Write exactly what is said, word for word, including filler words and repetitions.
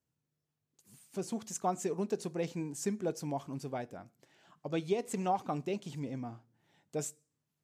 versucht das Ganze runterzubrechen, simpler zu machen und so weiter. Aber jetzt im Nachgang denke ich mir immer, dass